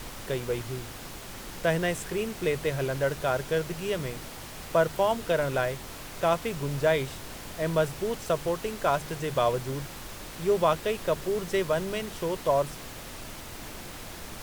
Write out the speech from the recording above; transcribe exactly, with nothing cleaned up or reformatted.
कई वई हुई त हिन स्क्रीन प्ले ते हलंदड़ कारकर्दगीअ में परफ़ार्म करण लाइ काफ़ी गुंजाइश ऐं मज़बूत सपोर्टिंग कास्ट जे बावजूदि इहो वाक़ई कपूर जे वन मैन शो तौरु